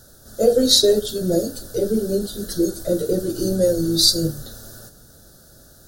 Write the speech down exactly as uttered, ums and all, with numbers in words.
Every search you make, every link you click, and every email you send.